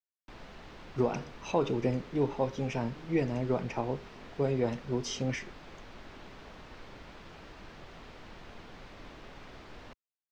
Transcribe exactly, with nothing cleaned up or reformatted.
阮，号九真，又号金山，越南阮朝官员，如清史。